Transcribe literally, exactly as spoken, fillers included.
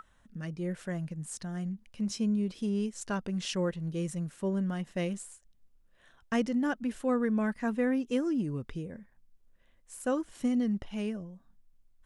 My dear Frankenstein," continued he, stopping short and gazing full in my face, "I did not before remark how very ill you appear. So thin and pale.